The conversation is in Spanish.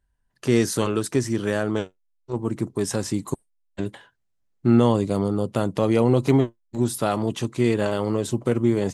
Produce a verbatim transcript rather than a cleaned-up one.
que son los que sí realmente, porque pues así como él, no, digamos, no tanto. Había uno que me gustaba mucho que era uno de supervivencia